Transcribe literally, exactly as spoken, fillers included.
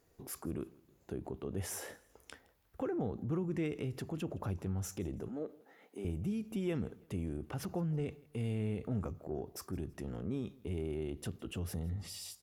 作るということです。これもブログでちょこちょこ書いてますけれども、ディーティーエム っていうパソコンで音楽を作るっていうのにちょっと挑戦し